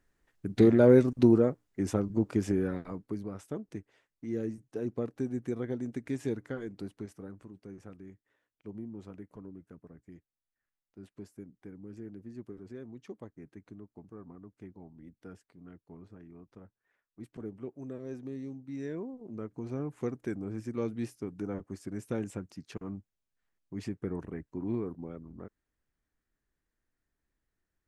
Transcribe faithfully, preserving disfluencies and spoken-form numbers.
Entonces la verdura es algo que se da pues bastante. Y hay, hay partes de tierra caliente que es cerca, entonces pues traen fruta y sale lo mismo, sale económica para que. Entonces pues ten- tenemos ese beneficio, pero sí hay mucho paquete que uno compra, hermano, que gomitas, que una cosa y otra. Uy, por ejemplo, una vez me vi un video, una cosa fuerte, no sé si lo has visto, de la cuestión esta del salchichón. Uy, sí, pero re crudo, hermano. una-